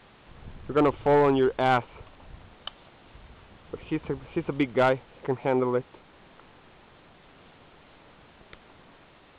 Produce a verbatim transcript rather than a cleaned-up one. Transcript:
you're gonna fall on your ass. But he's a, he's a big guy, he can handle it.